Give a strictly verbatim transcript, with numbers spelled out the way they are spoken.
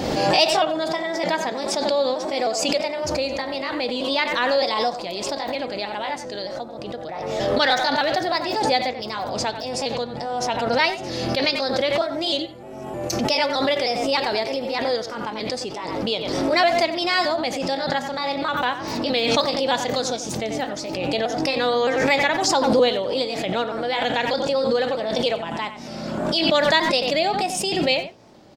He hecho algunos talleres de caza, no he hecho todos, pero sí que tenemos que ir también a Meridian, a lo de la logia, y esto también lo quería grabar, así que lo he dejado un poquito por ahí. Bueno, los campamentos de bandidos ya he terminado. ¿Os, os acordáis que me encontré con Neil, que era un hombre que decía que había que limpiarlo de los campamentos y tal? Bien, una vez terminado me citó en otra zona del mapa y me dijo que qué iba a hacer con su existencia, no sé qué, que nos, que nos retáramos a un duelo, y le dije, no, no me voy a retar contigo un duelo porque no te quiero matar. Importante, creo que sirve